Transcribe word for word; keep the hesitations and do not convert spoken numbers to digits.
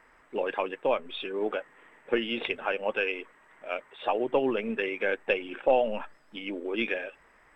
來頭亦都係唔少嘅。佢以前係我哋誒首都領地嘅地方議會嘅